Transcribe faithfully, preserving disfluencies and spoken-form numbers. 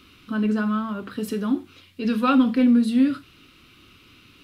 un examen précédent et de voir dans quelle mesure